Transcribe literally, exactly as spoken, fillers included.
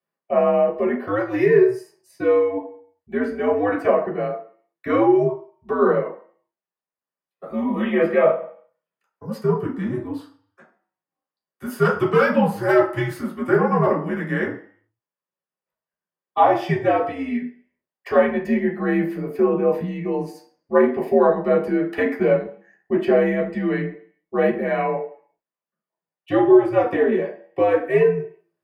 Uh, but it currently is, so there's no more to talk about. Go Burrow. Who, who do you guys got? I'm gonna still pick the Eagles. This, the Bengals have pieces, but they don't know how to win a game. I should not be trying to dig a grave for the Philadelphia Eagles right before I'm about to pick them, which I am doing right now. Joe Burrow's not there yet, but and